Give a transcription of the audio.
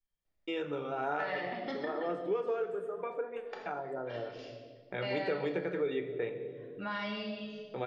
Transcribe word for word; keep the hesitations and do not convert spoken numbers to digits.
Ah, É. uma- umas duas horas depois só para premiar, galera. É muita, É, muita categoria que tem. mas